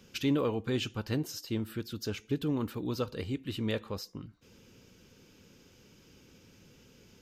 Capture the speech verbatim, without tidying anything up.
Das bestehende europäische Patentsystem führt zu Zersplitterung und verursacht erhebliche Mehrkosten.